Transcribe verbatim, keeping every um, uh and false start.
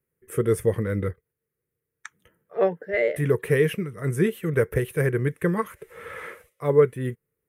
für das Wochenende. Okay. Die Location an sich und der Pächter hätte mitgemacht, aber die